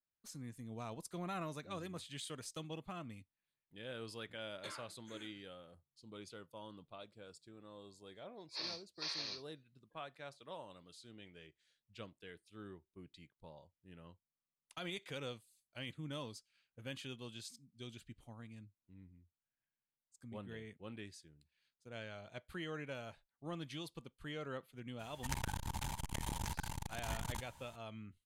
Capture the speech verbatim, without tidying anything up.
listened to anything in a while. What's going on? I was like, oh, they must have just sort of stumbled upon me. Yeah, it was like uh, I saw somebody uh, somebody started following the podcast too, and I was like, I don't see how this person is related to the podcast at all. And I'm assuming they jumped there through Boutique Paul, you know? I mean, it could have. I mean, who knows? Eventually, they'll just they'll just be pouring in. Mm-hmm. It's gonna be one great. Day, one day soon. So I uh, I pre-ordered uh, Run the Jewels, put the pre-order up for their new album. I uh, I got the um